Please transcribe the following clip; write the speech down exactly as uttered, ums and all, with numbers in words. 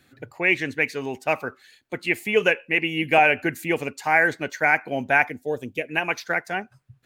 equations makes it a little tougher. But do you feel that maybe you got a good feel for the tires and the track going back and forth and getting that much track time?